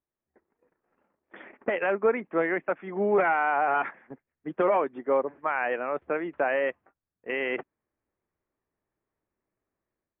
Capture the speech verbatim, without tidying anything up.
Eh, l'algoritmo è questa figura mitologica ormai, la nostra vita è, è